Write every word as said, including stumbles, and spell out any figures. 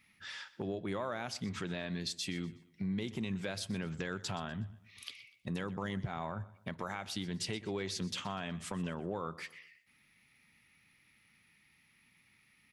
But what we are asking for them is to make an investment of their time and their brain power, and perhaps even take away some time from their work